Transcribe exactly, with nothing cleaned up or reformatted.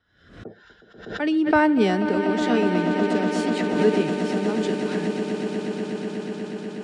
二零一八年，德国上映了一部叫《气球》的电影，相当震撼。